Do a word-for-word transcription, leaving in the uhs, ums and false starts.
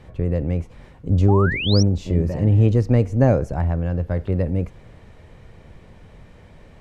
that makes jeweled women's shoes, and he just makes those. I have another factory that makes